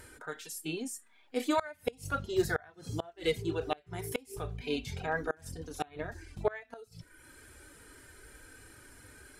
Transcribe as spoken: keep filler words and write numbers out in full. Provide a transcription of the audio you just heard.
purchase these. If you are a Facebook user, I would love it if you would like my Facebook page, Karen Burniston Designer, where I post